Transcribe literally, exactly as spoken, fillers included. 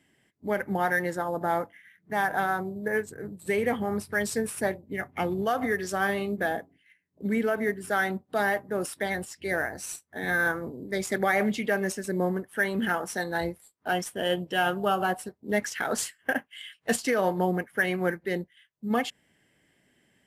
what modern is all about. That um, there's Zeta Homes, for instance, said, you know, I love your design, but we love your design, but those spans scare us. Um, they said, why haven't you done this as a moment frame house? And I, I said, uh, well, that's the next house. A steel moment frame would have been much